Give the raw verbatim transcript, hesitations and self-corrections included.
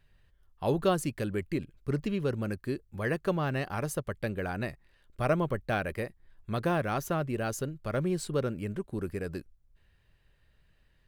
ஔகாசி கல்வெட்டில் பிருதிவிவர்மனுக்கு வழக்கமான அரச பட்டங்களான பரமபட்டாரக, மகாராசாதிராசன், பரமேசுவரன் என்று கூறுகிறது.